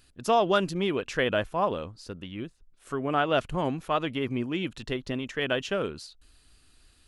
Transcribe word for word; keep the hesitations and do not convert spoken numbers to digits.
"It's all one to me what trade I follow," said the youth, "for when I left home, father gave me leave to take to any trade I chose."